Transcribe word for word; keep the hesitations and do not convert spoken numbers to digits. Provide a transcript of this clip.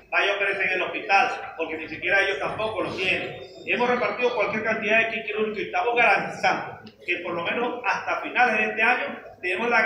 vaya a aparecer en el hospital, porque ni siquiera ellos tampoco lo tienen. Hemos repartido cualquier cantidad de kit quirúrgico y estamos garantizando que por lo menos hasta finales de este año tenemos la